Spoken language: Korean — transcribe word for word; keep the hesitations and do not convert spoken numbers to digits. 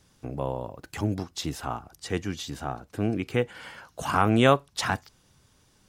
뭐 경북지사, 제주지사 등 이렇게 광역 자